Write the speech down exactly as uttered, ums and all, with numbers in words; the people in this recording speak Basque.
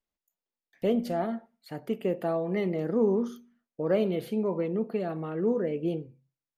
Pentsa, zatiketa honen erruz, orain ezingo genuke ama lur egin.